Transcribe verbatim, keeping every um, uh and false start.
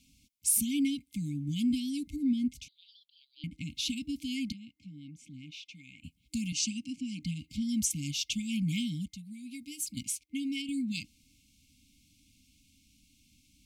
Sign up for a one dollar per month trial period at shopify.com slash try. Go to shopify.com slash try now to grow your business, no matter what.